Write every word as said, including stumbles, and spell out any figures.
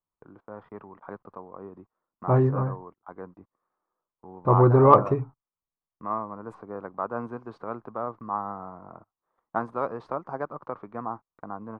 اللي فيها خير والحاجات التطوعية دي، مع ايوه السنة ايوه. والحاجات دي. طب وبعدها ودلوقتي؟ ما, ما انا لسه جايلك، بعدها نزلت اشتغلت بقى مع، يعني اشتغ- اشتغلت حاجات اكتر في الجامعة. كان عندنا